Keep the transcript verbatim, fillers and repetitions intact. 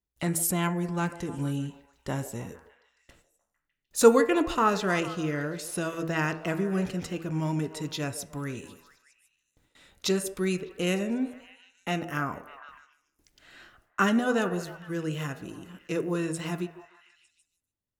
and Sam reluctantly does it. So we're going to pause right here so that everyone can take a moment to just breathe. Just breathe in and out. I know that was really heavy. It was heavy